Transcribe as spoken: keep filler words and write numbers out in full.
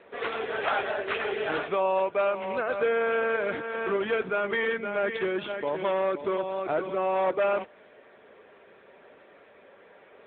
عذابم نده روی زمین نکش پاهاتو عذابم